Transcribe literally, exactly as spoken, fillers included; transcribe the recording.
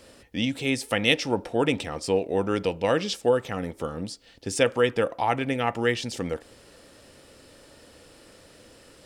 The U K's Financial Reporting Council ordered the largest four accounting firms to separate their auditing operations from their